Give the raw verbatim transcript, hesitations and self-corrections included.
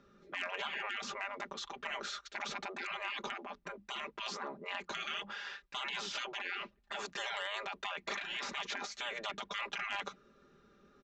Ja, ja, ja som jednu takú skupinu, s ktorou sa to dalo nejako, lebo ten tým poznal niekoho, tým je zobral v dome do tej krásnej časti, kde to kontroluje